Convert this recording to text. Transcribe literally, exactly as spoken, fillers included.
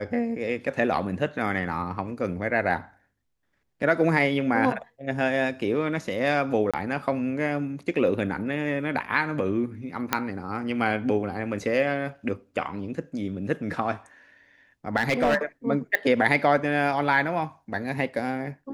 cái, cái, cái thể loại mình thích rồi này nọ, không cần phải ra rạp. Cái đó cũng hay, nhưng Đúng mà rồi. hơi, hơi kiểu nó sẽ bù lại, nó không cái chất lượng hình ảnh nó, nó đã, nó bự, âm thanh này nọ, nhưng mà bù lại mình sẽ được chọn những thích gì mình thích mình coi. Mà bạn hay coi, Ừ. Ừ. bạn chắc gì bạn hay coi online đúng không, bạn hay coi,